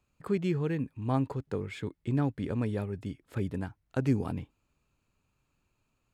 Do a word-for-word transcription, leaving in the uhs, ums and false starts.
ꯑꯩꯈꯣꯏꯗꯤ ꯍꯣꯔꯦꯟ ꯃꯥꯡ ꯈꯣꯠ ꯇꯧꯔꯁꯨ ꯏꯅꯥꯎꯄꯤ ꯑꯃ ꯌꯥꯎꯔꯗꯤ ꯐꯩꯗꯅ ꯑꯗꯨꯢ ꯋꯥꯅꯤ꯫